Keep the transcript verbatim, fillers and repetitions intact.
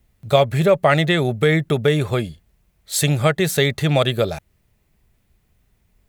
ଗଭୀର ପାଣିରେ ଉବେଇ ଟୁବେଇ ହୋଇ, ସିଂହଟି ସେଇଠି ମରିଗଲା ।